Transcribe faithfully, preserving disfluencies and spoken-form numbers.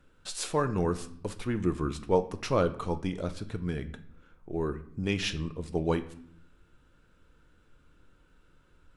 Far north of Three Rivers dwelt the tribe called the Atikamekw, or Nation of the White.